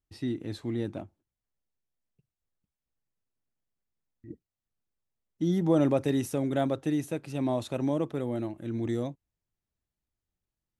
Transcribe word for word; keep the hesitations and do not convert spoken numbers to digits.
Sí, es Julieta. Y bueno, el baterista, un gran baterista que se llamaba Oscar Moro, pero bueno, él murió.